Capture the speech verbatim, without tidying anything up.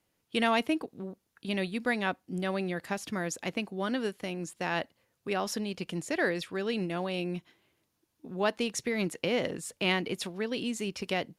You know, I think, w- you know, you bring up knowing your customers. I think one of the things that we also need to consider is really knowing what the experience is. And it's really easy to get